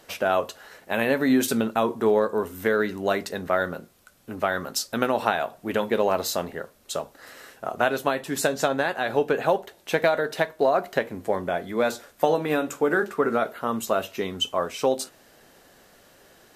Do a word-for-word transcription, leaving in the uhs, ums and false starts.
out, and I never used them in outdoor or very light environment environments. I'm in Ohio. We don't get a lot of sun here. So uh, that is my two cents on that. I hope it helped. Check out our tech blog, tech informed dot U S. Follow me on Twitter, twitter dot com slash James R. Schultz.